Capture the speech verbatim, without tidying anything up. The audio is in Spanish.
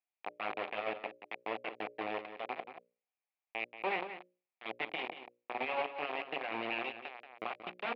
Después, el Pepe comió solamente la milanesa básica